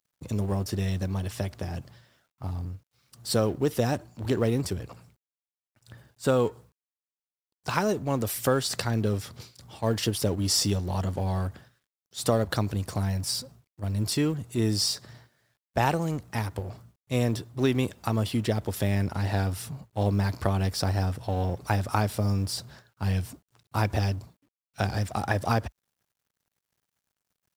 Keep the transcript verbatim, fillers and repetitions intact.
in the world today that might affect that. Um, so with that, we'll get right into it. So to highlight one of the first kind of hardships that we see a lot of our startup company clients run into is battling Apple. And believe me, I'm a huge Apple fan. I have all Mac products. I have all, I have iPhones. I have iPad. I have, I have iPad.